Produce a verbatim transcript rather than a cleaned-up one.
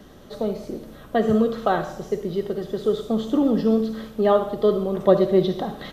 desconhecido. Mas é muito fácil você pedir para que as pessoas construam juntos em algo que todo mundo pode acreditar.